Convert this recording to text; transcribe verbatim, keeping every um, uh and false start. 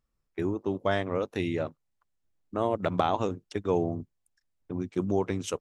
kiểu tu quan rồi đó thì uh, nó đảm bảo hơn, chứ còn kiểu mua trên shop